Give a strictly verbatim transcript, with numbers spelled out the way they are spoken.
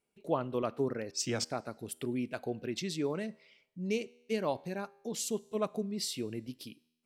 quando la torre sia stata costruita con precisione, né per opera o sotto la commissione di chi.